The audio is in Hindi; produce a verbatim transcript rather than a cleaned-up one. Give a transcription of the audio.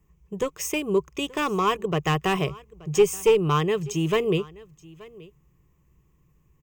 दुख से मुक्ति का मार्ग बताता है, जिससे मानव जीवन में